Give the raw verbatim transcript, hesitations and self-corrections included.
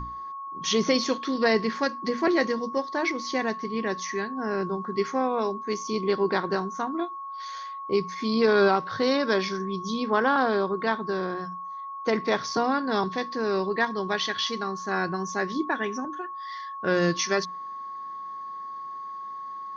J'essaye surtout, ben, des fois, des fois, il y a des reportages aussi à la télé là-dessus, hein, euh, donc des fois, on peut essayer de les regarder ensemble. Et puis euh, après, ben, je lui dis, voilà, euh, regarde euh, telle personne. En fait, euh, regarde, on va chercher dans sa dans sa vie, par exemple. Euh, tu vas